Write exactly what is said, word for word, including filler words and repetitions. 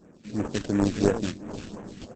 Мне это неизвестно.